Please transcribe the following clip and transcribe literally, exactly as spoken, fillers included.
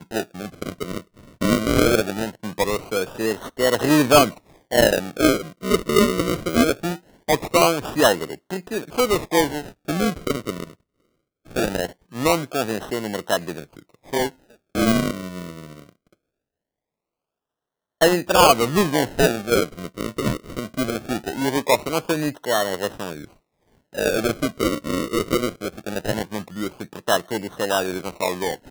verdadeiramente me parece ser sequer relevante a questão Fiagro, porque foi das coisas que muito francamente não me convenceu no mercado de Benfica. Foi a entrada dos Gonçalves do Benfica, e o Rui Costa não foi muito claro em relação a isso. A Benfica, naturalmente, não podia suportar todo o salário de Gonçalo Lopes,